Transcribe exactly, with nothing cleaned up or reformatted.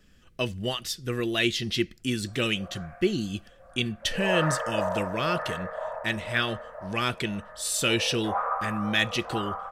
of what the relationship is going to be in terms of the Rakan and how Rakan social and magical